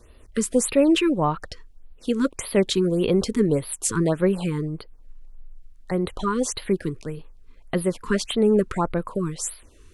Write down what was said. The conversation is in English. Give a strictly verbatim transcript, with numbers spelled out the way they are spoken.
As the stranger walked, he looked searchingly into the mists on every hand, and paused frequently, as if questioning the proper course.